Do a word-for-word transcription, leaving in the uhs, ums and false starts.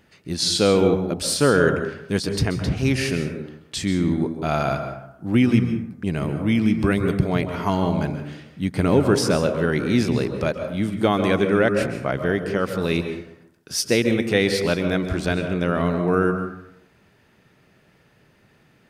is so absurd, there's a temptation to uh, really, you know, really bring the point home, and you can oversell it very easily, but you've gone the other direction by very carefully stating the case, letting them present it in their own word.